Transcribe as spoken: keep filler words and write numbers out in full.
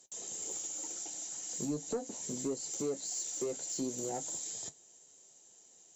ютуб бесперспективняк.